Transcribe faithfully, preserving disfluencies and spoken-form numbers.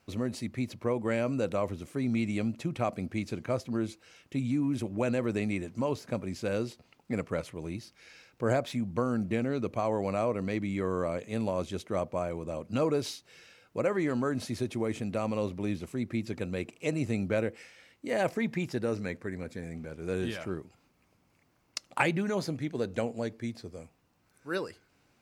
Emergency Pizza program that offers a free medium two-topping pizza to customers to use whenever they need it. Most, the company says in a press release. Perhaps you burned dinner, the power went out, or maybe your uh, in-laws just dropped by without notice. Whatever your emergency situation, Domino's believes the free pizza can make anything better. Yeah, free pizza does make pretty much anything better. That is yeah. true. I do know some people that don't like pizza, though. Really?